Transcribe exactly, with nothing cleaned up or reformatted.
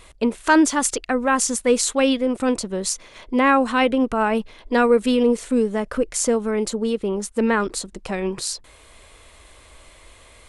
In fantastic arrases they swayed in front of us, now hiding by, now revealing through their quicksilver interweavings the mounts of the cones.